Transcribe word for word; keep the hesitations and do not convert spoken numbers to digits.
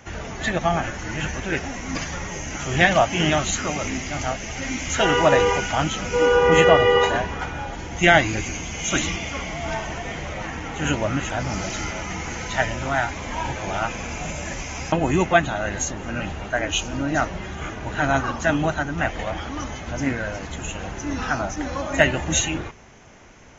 这个方法肯定是不对的。首先把病人要侧卧，让他侧着过来以后，防止呼吸道的堵塞。第二一个就是刺激，就是我们传统的这个掐人中啊、虎口啊。我又观察了四五分钟以后，大概十分钟的样子，我看他的在摸他的脉搏和那个就是看了再一个呼吸。